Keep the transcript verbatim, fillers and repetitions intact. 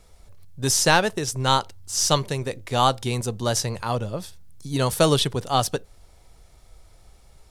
The Sabbath is not something that God gains a blessing out of, you know, fellowship with us, but